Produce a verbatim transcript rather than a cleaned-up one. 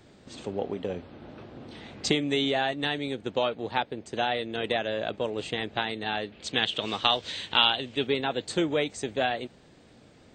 for what we do. Tim, the uh, naming of the boat will happen today, and no doubt a, a bottle of champagne uh, smashed on the hull. Uh, there'll be another two weeks of... Uh,